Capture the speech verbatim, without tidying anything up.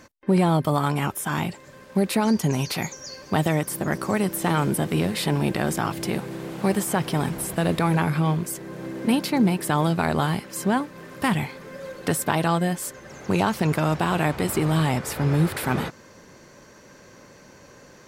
We all belong outside. We're drawn to nature, whether it's the recorded sounds of the ocean we doze off to, or the succulents that adorn our homes. Nature makes all of our lives, well, better. Despite all this, we often go about our busy lives removed from it.